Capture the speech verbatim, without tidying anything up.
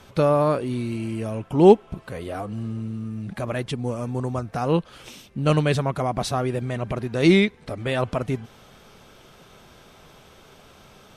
i el club, que hi ha un cabreig monumental, no només amb el que va passar evidentment el partit d'ahir, també el partit